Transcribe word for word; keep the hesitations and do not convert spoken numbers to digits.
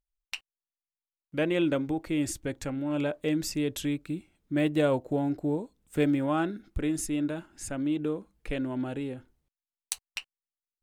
Daniel Ndambuki, Inspector Mwala, M C A Tricky, Meja Okwonkwo, Femi One, Prince Inda, Samido, Ken wa Maria.